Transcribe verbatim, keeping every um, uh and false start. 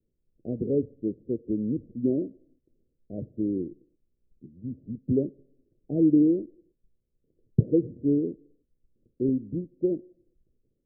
adresse cette mission à ses disciples, allez, prêchez et dites